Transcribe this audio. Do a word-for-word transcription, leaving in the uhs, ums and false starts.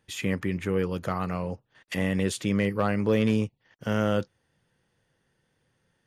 champion Joey Logano and his teammate Ryan Blaney uh,